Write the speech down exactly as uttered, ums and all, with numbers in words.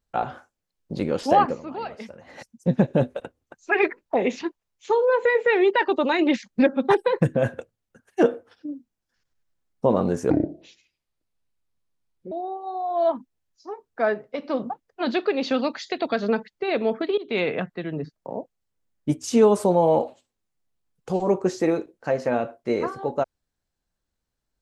あ、授業したりとかもありましたね。すごい。そ、そんな先生見たことないんですけど。そうなんですよ。おー、そっか。えっと、どっかの塾に所属してとかじゃなくて、もうフリーでやってるんですか？一応、その、登録してる会社があって、そこあから